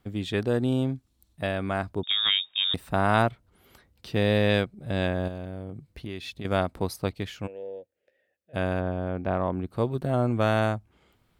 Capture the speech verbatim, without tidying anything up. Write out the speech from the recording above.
ویژه داریم، محبوب فر که پی اچ دی و پستاکشون رو در آمریکا بودن و